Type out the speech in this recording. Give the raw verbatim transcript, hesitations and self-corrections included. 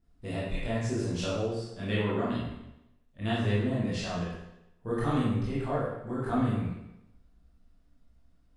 They had pickaxes and shovels, and they were running. And as they ran, they shouted, "We're coming! Take heart! We're coming!"